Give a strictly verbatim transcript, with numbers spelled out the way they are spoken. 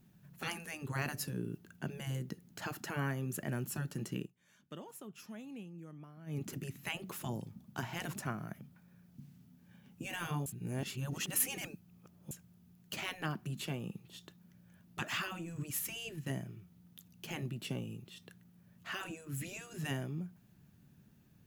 finding gratitude amid tough times and uncertainty, but also training your mind to be thankful ahead of time. You know, cannot be changed, but how you receive them can be changed. How you view them